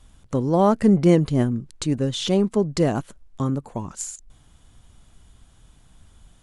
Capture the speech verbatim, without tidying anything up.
The law condemned him to the shameful death on the cross.